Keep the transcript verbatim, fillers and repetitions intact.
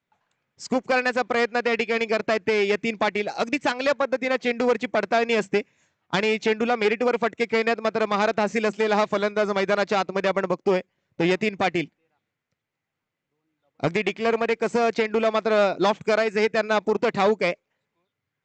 Scoop करण्याचा प्रयत्न त्या ठिकाणी करतायत ते यतीन पाटील. अगदी चांगल्या पद्धतीने चेंडूवरची पडताळणी असते आणि चेंडूला मेरिटवर फटके खेळण्यात मात्र महारत हासिल असलेला हा फलंदाज मैदानाच्या आतमध्ये आपण बघतोय तो यतीन पाटील. अगदी डिक्लेअर मध्ये कसं चेंडूला मात्र लॉफ्ट करायचं हे त्यांना पुरतं ठाऊक आहे.